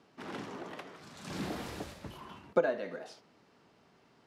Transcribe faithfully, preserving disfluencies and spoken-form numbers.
But I digress.